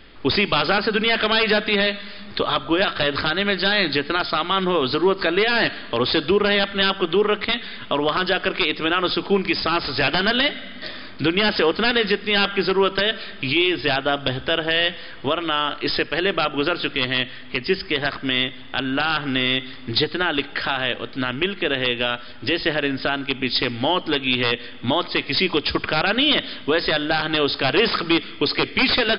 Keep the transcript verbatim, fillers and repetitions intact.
उसी बाजार से दुनिया कमाई जाती है। तो आप गोया कैद खाने में जाएं, जितना सामान हो जरूरत का ले आएं और उससे दूर रहें, अपने आप को दूर रखें और वहां जाकर के इत्मीनान और सुकून की सांस ज्यादा न लें, दुनिया से उतना लें जितनी आपकी जरूरत है, ये ज्यादा बेहतर है। वरना इससे पहले बाप गुजर चुके हैं कि जिसके हक में अल्लाह ने जितना लिखा है उतना मिल के रहेगा। जैसे हर इंसान के पीछे मौत लगी है, मौत से किसी को छुटकारा नहीं है, वैसे अल्लाह ने उसका रिस्क भी उसके पीछे लग